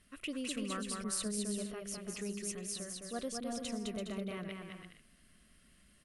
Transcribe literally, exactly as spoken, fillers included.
After these After remarks concerning the effects of the dream sensor, let us now turn to their dynamic.